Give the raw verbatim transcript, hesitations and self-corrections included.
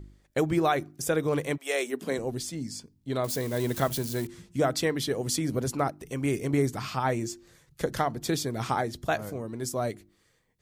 It would be like, instead of going to N B A, you're playing overseas. You know what I'm saying? Now you're in the competition, you got a championship overseas, but it's not the N B A. N B A is the highest c- competition, the highest platform. Right. And it's like,